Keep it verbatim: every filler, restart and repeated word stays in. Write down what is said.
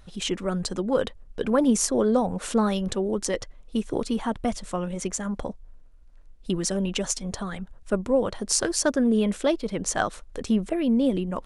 He should run to the wood, but when he saw Long flying towards it, he thought he had better follow his example. He was only just in time, for Broad had so suddenly inflated himself that he very nearly knocked